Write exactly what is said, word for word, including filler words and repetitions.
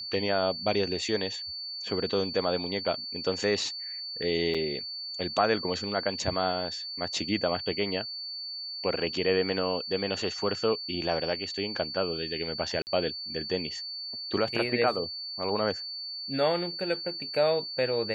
tenía varias lesiones, sobre todo en tema de muñeca. Entonces, eh, el pádel, como es en una cancha más, más chiquita, más pequeña, pues requiere de menos, de menos esfuerzo y la verdad que estoy encantado desde que me pasé al pádel del tenis. ¿Tú lo has Sí, de practicado alguna vez? No, nunca lo he practicado, pero de